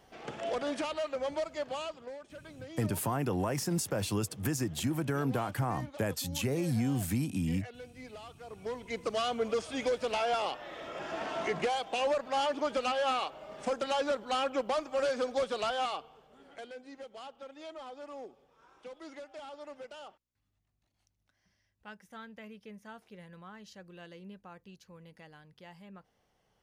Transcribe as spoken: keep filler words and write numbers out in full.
And to find a licensed specialist, visit Juvederm dot com. That's J U V E. Power plants को चलाया, fertiliser plant जो बंद पड़े थे उनको चलाया। एलएनजी पे बात करनी है, मैं हाजिर हूँ, चौबीस घंटे हाजिर हूँ बेटा। पाकिस्तान तहरीक इंसाफ की रहनुमा आयशा गुलालई ने पार्टी छोड़ने का ऐलान किया है।